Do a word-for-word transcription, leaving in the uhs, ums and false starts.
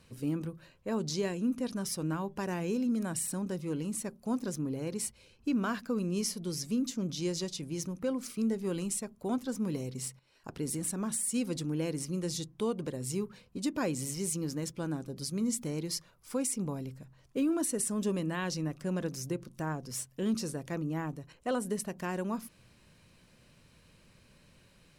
Novembro é o Dia Internacional para a Eliminação da Violência contra as Mulheres e marca o início dos vinte e um dias de ativismo pelo fim da violência contra as mulheres. A presença massiva de mulheres vindas de todo o Brasil e de países vizinhos na esplanada dos ministérios foi simbólica. Em uma sessão de homenagem na Câmara dos Deputados, antes da caminhada, elas destacaram a